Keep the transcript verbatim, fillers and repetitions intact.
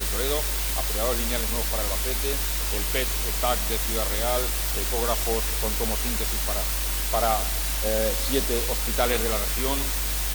Toledo, apuradores lineales nuevos para Albacete, el P E T T A C de Ciudad Real, ecógrafos con tomosíntesis para, para eh, siete hospitales de la región.